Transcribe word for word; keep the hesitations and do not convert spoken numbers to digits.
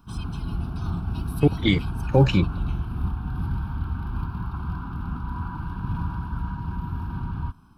Çok iyi. Çok iyi.